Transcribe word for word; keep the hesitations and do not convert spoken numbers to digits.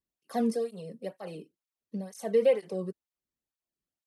感情移入、やっぱり、な喋れる動物